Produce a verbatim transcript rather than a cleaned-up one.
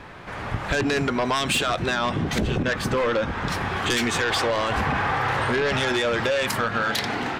Heading into my mom's shop now, which is next door to Jamie's hair salon. We were in here the other day for her